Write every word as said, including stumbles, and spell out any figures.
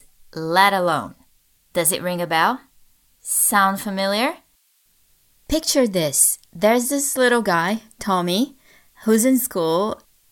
let alone. Does it ring a bell? Sound familiar? Picture this. There's this little guy, Tommy, who's in school